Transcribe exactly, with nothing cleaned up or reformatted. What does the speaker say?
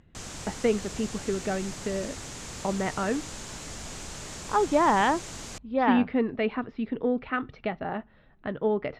a thing for people who are going to on their own. Oh yeah, yeah. So you can they have so you can all camp together and all get